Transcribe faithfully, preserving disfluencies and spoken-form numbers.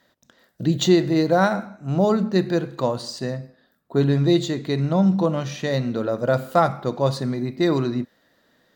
riceverà molte percosse, quello invece che non conoscendo l'avrà fatto cose meritevoli di